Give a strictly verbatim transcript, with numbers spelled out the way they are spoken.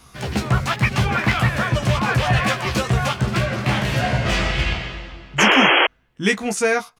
Du coup, les concerts,